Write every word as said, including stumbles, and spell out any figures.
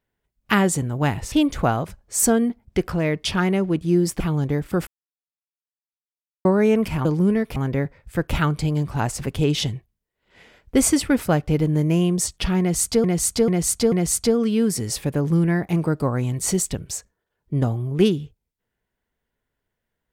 as in the West. In nineteen twelve, Sun declared China would use the calendar for Gregorian calendar, the lunar calendar, for counting and classification. This is reflected in the names China still, still, still, still uses for the lunar and Gregorian systems. Nong Li.